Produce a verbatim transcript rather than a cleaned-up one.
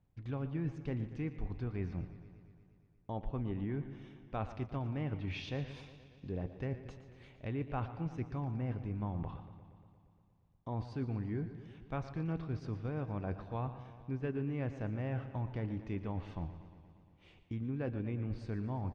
Glorieuse qualité pour deux raisons. En premier lieu, parce qu'étant mère du chef, de la tête, elle est par conséquent mère des membres. En second lieu, parce que notre Sauveur, en la croix, nous a donné à sa mère en qualité d'enfant. Il nous l'a donné non seulement en